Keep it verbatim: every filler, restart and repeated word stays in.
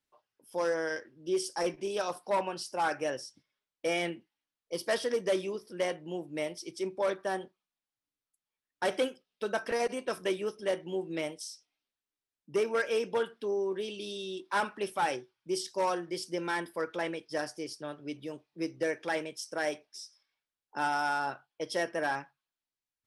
for this idea of common struggles, and especially the youth-led movements. It's important, I think, to the credit of the youth-led movements, they were able to really amplify this call, this demand for climate justice, no, with yung, with their climate strikes, uh, et cetera.